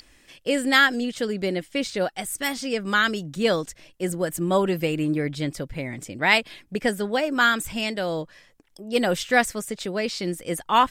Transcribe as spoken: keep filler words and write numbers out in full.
is not mutually beneficial, especially if mommy guilt is what's motivating your gentle parenting, right? Because the way moms handle, you know, stressful situations is often